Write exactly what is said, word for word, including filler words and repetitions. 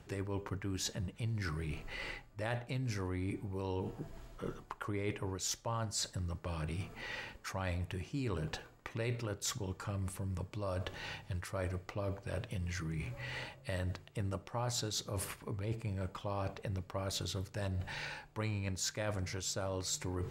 they will produce an injury. That injury will create a response in the body trying to heal it. Platelets will come from the blood and try to plug that injury. And in the process of making a clot, in the process of then bringing in scavenger cells to